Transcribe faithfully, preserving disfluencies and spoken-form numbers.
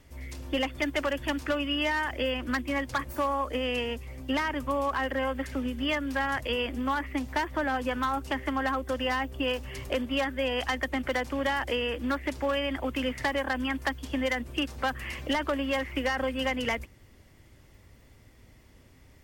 que la gente, por ejemplo, hoy día eh, mantiene el pasto eh, largo alrededor de su vivienda, eh, no hacen caso a los llamados que hacemos las autoridades que en días de alta temperatura eh, no se pueden utilizar herramientas que generan chispas, la colilla del cigarro llegan y la